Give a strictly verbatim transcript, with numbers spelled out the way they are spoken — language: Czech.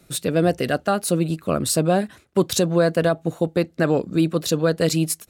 Prostě veme ty data, co vidí kolem sebe, potřebuje teda pochopit, nebo vy potřebujete říct,